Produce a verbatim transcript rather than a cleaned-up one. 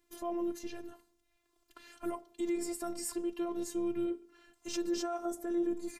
transforme en oxygène. Alors, il existe un distributeur de C O deux. J'ai déjà installé le diffuseur.